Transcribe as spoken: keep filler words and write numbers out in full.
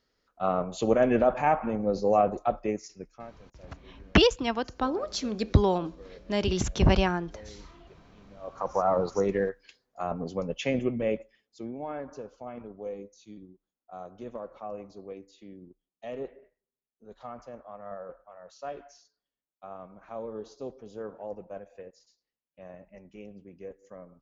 Um, so what ended up happening was a lot of the updates to the content site. Песня «Вот получим диплом», норильский вариант. A couple hours later um, was when the change would make. So we wanted to find a way to uh, give our colleagues a way to edit the content on our on our sites, um, however, still preserve all the benefits and, and gains we get from